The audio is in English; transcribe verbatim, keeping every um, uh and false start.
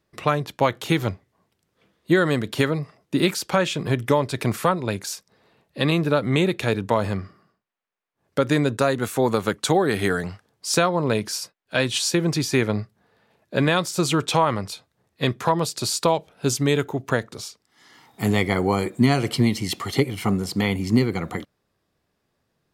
Complaint by Kevin. You remember Kevin, the ex-patient who'd gone to confront Lex and ended up medicated by him. But then the day before the Victoria hearing, Selwyn Lex, aged seventy-seven, announced his retirement and promised to stop his medical practice. And they go, well, now the community's protected from this man, he's never going to practice.